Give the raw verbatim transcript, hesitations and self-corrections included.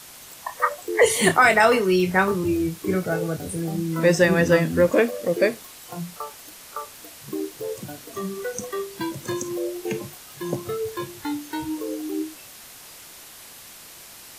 Alright, now we leave. Now we leave. We don't talk about this anymore. Wait a second, wait a second. Real quick, real quick.